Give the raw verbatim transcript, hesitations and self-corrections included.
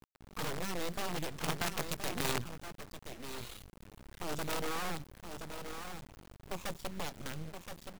ก่อนหน้านี้ก็เห็นทำตามปกติดีทำตามปกติดีใครจะไปรู้ใครจะไปรู้ก็เขาคิดแบบนั้นก็เขาคิด